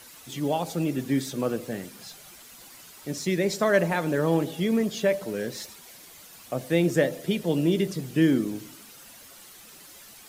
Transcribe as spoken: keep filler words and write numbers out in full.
is you also need to do some other things. And see, they started having their own human checklist of things that people needed to do